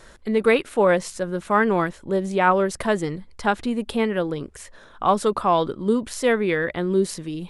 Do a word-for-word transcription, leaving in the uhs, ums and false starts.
In the great forests of the far north lives Yowler's cousin, Tufty the Canada lynx, also called Loup cervier and lucivee.